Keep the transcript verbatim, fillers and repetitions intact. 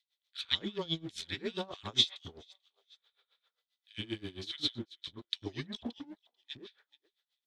会話にズレがある人。えー、それ、どういうこと？